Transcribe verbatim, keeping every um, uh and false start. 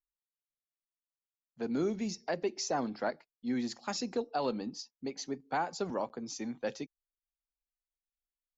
The movie's epic soundtrack uses classical elements mixed with parts of rock and synthetic.